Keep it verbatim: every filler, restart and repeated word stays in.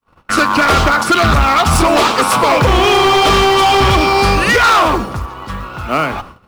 To get back to the house so I can smoke. Ooh, yo! All right.